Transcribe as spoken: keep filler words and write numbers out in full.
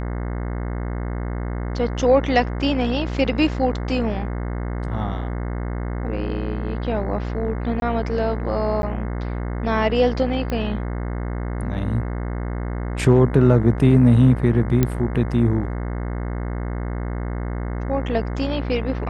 अच्छा, चोट लगती नहीं फिर भी फूटती हूँ। हाँ। अरे ये क्या हुआ, फूटना मतलब अ, नारियल तो नहीं कहीं? नहीं, चोट लगती नहीं फिर भी फूटती हूँ। चोट लगती नहीं फिर भी फू-